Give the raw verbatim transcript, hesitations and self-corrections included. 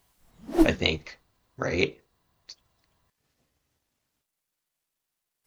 I think, right?